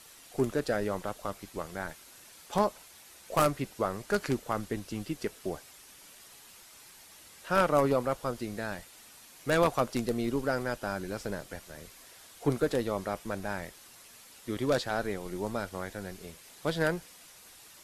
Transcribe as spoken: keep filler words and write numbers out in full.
คุณก็จะยอมรับความผิดหวังได้เพราะความผิดหวังก็คือความเป็นจริงที่เจ็บปวดถ้าเรายอมรับความจริงได้แม้ว่าความจริงจะมีรูปร่างหน้าตาหรือลักษณะแบบไหนคุณก็จะยอมรับมันได้อยู่ที่ว่าช้าเร็วหรือว่ามากน้อยเท่านั้นเองเพราะฉะนั้น